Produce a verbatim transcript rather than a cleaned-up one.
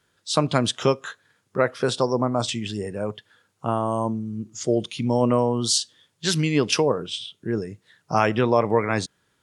sometimes cook breakfast, although my master usually ate out, um, fold kimonos, just menial chores, really. I uh, did a lot of organizing.